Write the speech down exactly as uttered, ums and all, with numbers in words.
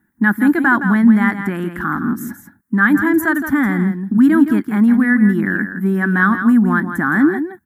Now think, now think about, about when, when that day, day comes. comes. Nine, Nine times out of ten, we don't get anywhere near the amount we want done